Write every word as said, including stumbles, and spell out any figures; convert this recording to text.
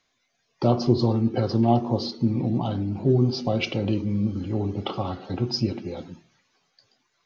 Dazu sollen Personalkosten um einen hohen zweistelligen Millionenbetrag reduziert werden.